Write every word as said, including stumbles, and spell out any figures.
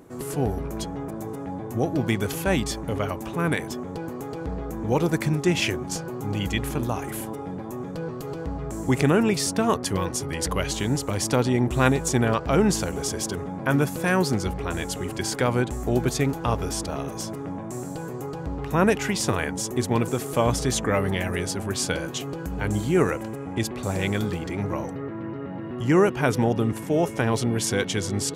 formed? What will be the fate of our planet? What are the conditions needed for life? We can only start to answer these questions by studying planets in our own solar system and the thousands of planets we've discovered orbiting other stars. Planetary science is one of the fastest growing areas of research, and Europe is playing a leading role. Europe has more than four thousand researchers and